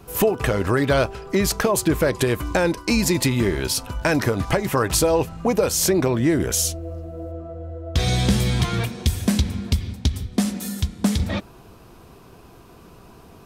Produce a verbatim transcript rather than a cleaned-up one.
Fortcode Reader is cost-effective and easy to use and can pay for itself with a single use.